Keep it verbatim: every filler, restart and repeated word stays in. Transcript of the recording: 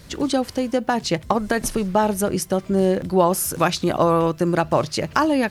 udział w tej debacie, oddać swój bardzo istotny głos właśnie o tym raporcie. Ale jak